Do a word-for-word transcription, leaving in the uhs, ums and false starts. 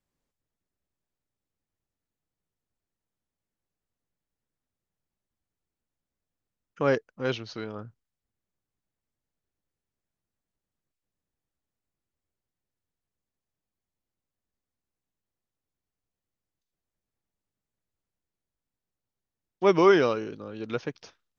Ouais, ouais, je me souviens. Ouais. Ouais, bah oui, il y a, non, il y a de l'affect.